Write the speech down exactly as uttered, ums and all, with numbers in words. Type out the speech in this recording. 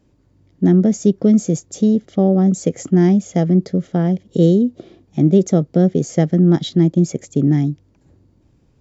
Number Sequence is T four one six nine seven two five A and date of birth is seven March nineteen sixty nine.